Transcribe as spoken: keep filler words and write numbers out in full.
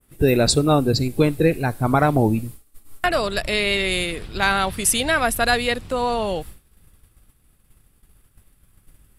de la zona donde se encuentre la cámara móvil. Claro, eh, la oficina va a estar abierto